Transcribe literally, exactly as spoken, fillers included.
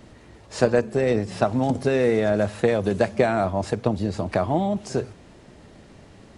Ça datait, ça remontait à l'affaire de Dakar en septembre mille neuf cent quarante.